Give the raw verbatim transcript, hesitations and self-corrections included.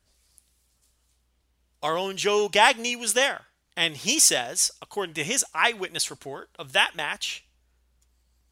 Our own Joe Gagne was there. And he says, according to his eyewitness report of that match,